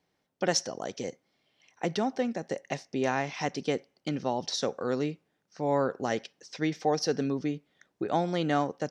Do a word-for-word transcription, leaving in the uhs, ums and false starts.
but I still like it. I don't think that the F B I had to get involved so early. For like three-fourths of the movie, we only know that